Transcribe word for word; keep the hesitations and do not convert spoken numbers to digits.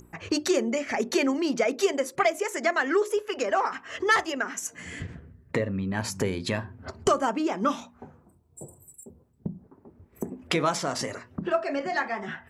Y quien deja, y quien humilla, y quien desprecia se llama Lucy Figueroa. Nadie más. ¿Terminaste ya? Todavía no. ¿Qué vas a hacer? Lo que me dé la gana.